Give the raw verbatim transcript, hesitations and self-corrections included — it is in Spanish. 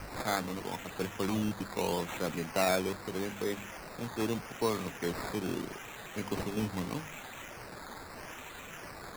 trabajando con factores políticos, ambientales, pero también puede influir un poco en lo que es el, el consumismo, ¿no?